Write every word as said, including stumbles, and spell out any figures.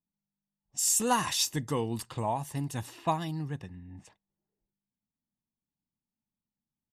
Slash the gold cloth into fine ribbons.